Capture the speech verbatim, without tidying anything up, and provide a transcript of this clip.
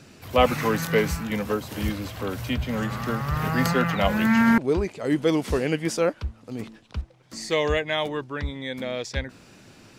laboratory space the university uses for teaching, research, research and outreach. Willie, are you available for an interview, sir? Let me. So right now we're bringing in uh, Santa